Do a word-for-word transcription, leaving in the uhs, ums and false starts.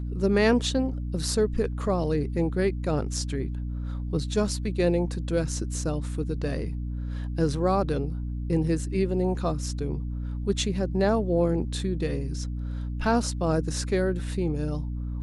The mansion of Sir Pitt Crawley in Great Gaunt Street was just beginning to dress itself for the day, as Rawdon, in his evening costume, which he had now worn two days, passed by the scared female